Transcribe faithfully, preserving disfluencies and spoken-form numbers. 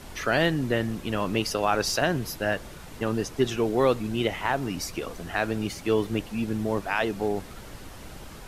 trend, and you know, it makes a lot of sense that, you know, in this digital world, you need to have these skills, and having these skills make you even more valuable